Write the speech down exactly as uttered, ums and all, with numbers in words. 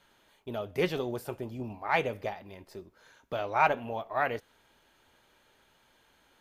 You know, digital was something you might have gotten into, but a lot of more artists